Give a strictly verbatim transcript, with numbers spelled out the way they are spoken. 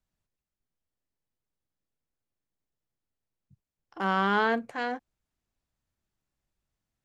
啊，他